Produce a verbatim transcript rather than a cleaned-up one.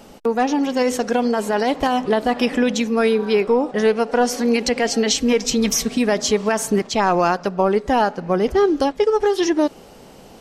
Uważam, że to jest ogromna zaleta dla takich ludzi w moim wieku, żeby po prostu nie czekać na śmierć i nie wsłuchiwać się w własne ciała, a to boli to, a to boli tamto, tylko po prostu, żeby